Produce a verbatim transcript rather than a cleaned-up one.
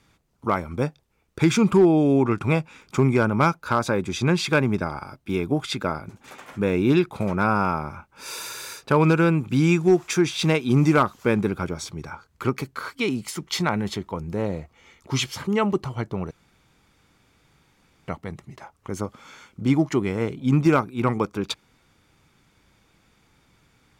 라이언배 페이슌토를 통해 존귀한 음악 가사해 주시는 시간입니다. 비의 곡 시간, 매일 코나. 자, 오늘은 미국 출신의 인디락 밴드를 가져왔습니다. 그렇게 크게 익숙치는 않으실 건데 구십삼 년부터 활동을 했 락 밴드입니다. 그래서 미국 쪽에 인디락 이런 것들